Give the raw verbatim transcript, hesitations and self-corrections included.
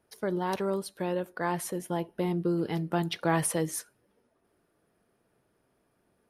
For lateral spread of grasses like bamboo and bunch grasses.